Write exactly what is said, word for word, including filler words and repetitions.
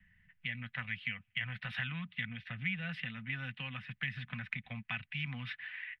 y a nuestra región, y a nuestra salud, y a nuestras vidas, y a las vidas de todas las especies con las que compartimos